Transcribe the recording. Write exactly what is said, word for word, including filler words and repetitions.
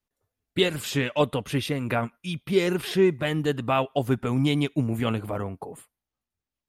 Pierwszy o to przysięgam i pierwszy będę dbał o wypełnienie umówionych warunków